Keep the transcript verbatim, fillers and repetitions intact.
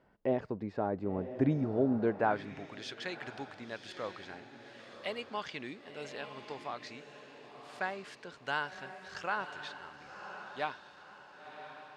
Echt op die site, jongen. driehonderdduizend boeken. Dus ook zeker de boeken die net besproken zijn. En ik mag je nu, en dat is echt wel een toffe actie, vijftig dagen gratis aanbieden. Ja.